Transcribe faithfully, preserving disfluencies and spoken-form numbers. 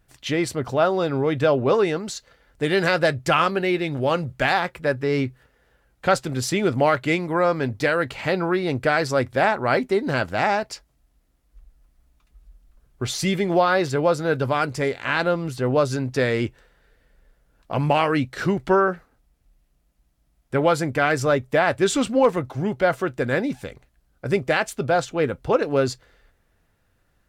Jace McClellan, Roydell Williams. They didn't have that dominating one back that they accustomed to seeing with Mark Ingram and Derrick Henry and guys like that, right? They didn't have that. Receiving-wise, there wasn't a Devontae Adams. There wasn't a Amari Cooper. There wasn't guys like that. This was more of a group effort than anything. I think that's the best way to put it was